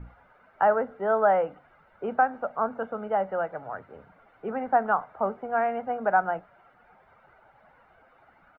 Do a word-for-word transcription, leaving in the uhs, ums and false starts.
I would feel like, if I'm so on social media, I feel like I'm working. Even if I'm not posting or anything, but I'm like,